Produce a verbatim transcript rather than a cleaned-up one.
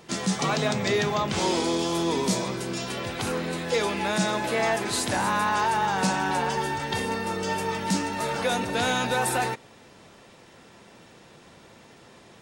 Olha, meu amor, eu não quero estar cantando essa